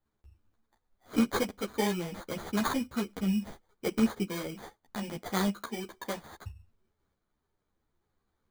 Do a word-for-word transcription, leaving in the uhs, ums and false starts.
Featured performers were Smashing Pumpkins, the Beastie Boys, and A Tribe Called Quest.